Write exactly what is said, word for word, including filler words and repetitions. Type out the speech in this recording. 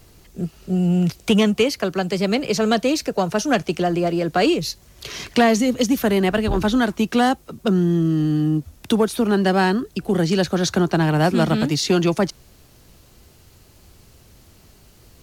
tinc entès que el plantejament és el mateix que quan fas un article al diari El País. Clar, és, és diferent, eh? Perquè quan fas un article um, tu pots tornar endavant i corregir les coses que no t'han agradat, mm-hmm. les repeticions. Jo ho faig